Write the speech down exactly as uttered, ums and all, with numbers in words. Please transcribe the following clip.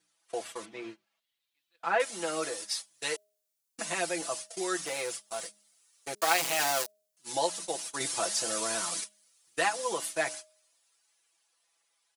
for me. I've noticed that having a poor day of putting, if I have multiple three putts in a round, that will affect